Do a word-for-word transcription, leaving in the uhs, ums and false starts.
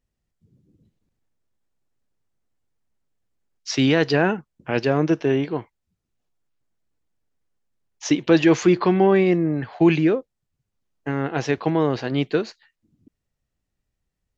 Sí, allá, allá donde te digo. Sí, pues yo fui como en julio, ah, hace como dos añitos.